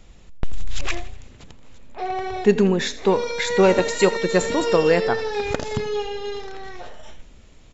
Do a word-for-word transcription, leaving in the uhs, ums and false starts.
Ты думаешь, что, что это все, кто тебя создал, это?